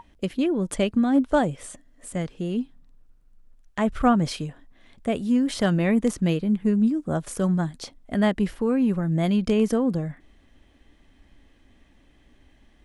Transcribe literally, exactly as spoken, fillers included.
"If you will take my advice," said he, "I promise you that you shall marry this maiden whom you love so much, and that before you are many days older."